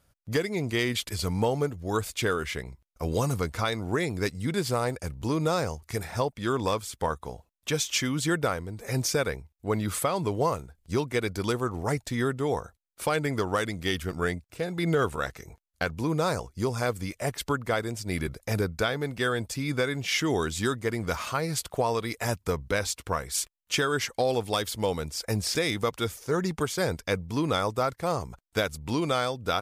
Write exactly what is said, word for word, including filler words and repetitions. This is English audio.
Getting engaged is a moment worth cherishing. A one-of-a-kind ring that you design at Blue Nile can help your love sparkle. Just choose your diamond and setting. When you've found the one, you'll get it delivered right to your door. Finding the right engagement ring can be nerve-wracking. At Blue Nile, you'll have the expert guidance needed and a diamond guarantee that ensures you're getting the highest quality at the best price. Cherish all of life's moments and save up to thirty percent at Blue Nile dot com. That's Blue Nile dot